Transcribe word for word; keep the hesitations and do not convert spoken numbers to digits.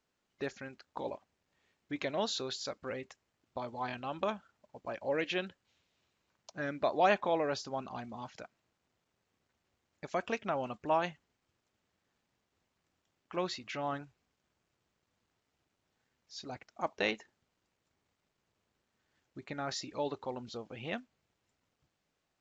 different color. We can also separate by wire number or by origin, um, but wire color is the one I'm after. If I click now on apply, close the drawing, select update, we can now see all the columns over here.